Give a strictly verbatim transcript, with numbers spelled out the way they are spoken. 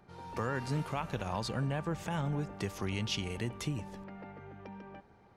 Birds and crocodiles are never found with differentiated teeth.